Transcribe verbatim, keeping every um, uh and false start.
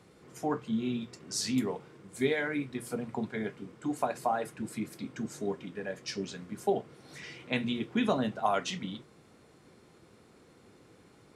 forty-eight, zero. Very different compared to two fifty-five, two fifty, two forty that I've chosen before. And the equivalent R G B